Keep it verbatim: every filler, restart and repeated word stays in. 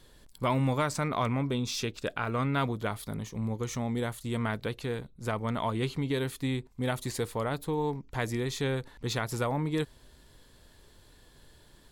و اون موقع اصلا آلمان به این شکل الان نبود رفتنش. اون موقع شما میرفتی یه مدرک زبان آ یک میگرفتی، میرفتی سفارت و پذیرش به شرط زبان میگرفتی.